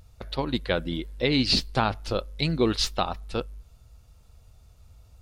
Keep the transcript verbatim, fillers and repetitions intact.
Cattolica di Eichstätt-Ingolstadt